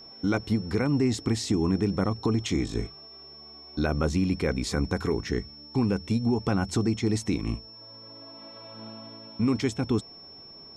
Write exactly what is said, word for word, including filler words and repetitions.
la più grande espressione del barocco leccese, la Basilica di Santa Croce con l'attiguo Palazzo dei Celestini. Non c'è stato